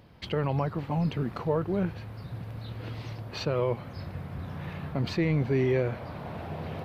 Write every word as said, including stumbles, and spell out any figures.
External microphone to record with. So I'm seeing the uh,